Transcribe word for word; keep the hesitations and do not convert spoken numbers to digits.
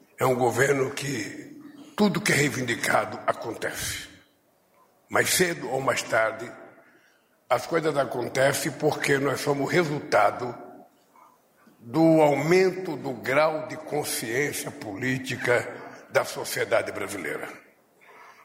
É um governo que tudo que é reivindicado acontece. Mais cedo ou mais tarde, as coisas acontecem porque nós somos resultado do aumento do grau de consciência política da sociedade brasileira.